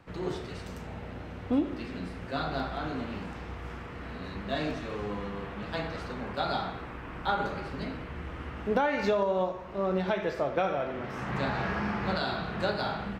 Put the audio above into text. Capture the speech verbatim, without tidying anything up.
どうしてそのががあるのに大乗に入った人もががあるわけですね。大乗に入った人はががあります。がまだがが